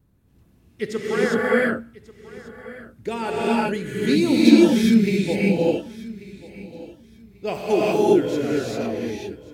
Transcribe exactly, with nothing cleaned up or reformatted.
It's a prayer. It's a prayer. God, God revealed to people the hope of their salvation.